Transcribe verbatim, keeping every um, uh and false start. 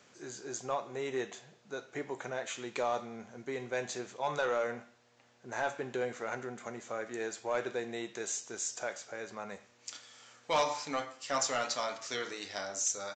is, is not needed, that people can actually garden and be inventive on their own and have been doing for one hundred twenty-five years, why do they need this, this taxpayers' money? Well, you know, Councillor Anton clearly has uh,